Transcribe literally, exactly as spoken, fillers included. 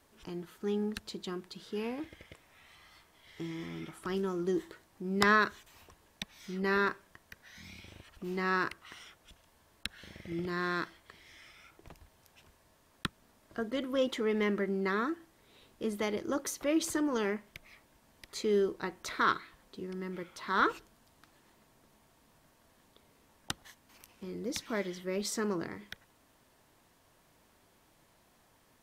and fling to jump to here, and a final loop. Na, na, na, na. A good way to remember na is that it looks very similar to a ta. Do you remember ta? And this part is very similar.